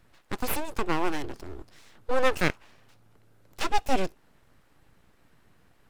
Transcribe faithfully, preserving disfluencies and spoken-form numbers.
私に多分合わないんだと思う。もうなんか食べてる